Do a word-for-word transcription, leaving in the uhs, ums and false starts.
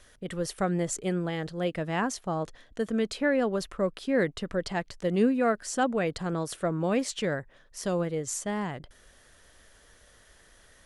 It was from this inland lake of asphalt that the material was procured to protect the New York subway tunnels from moisture, so it is said.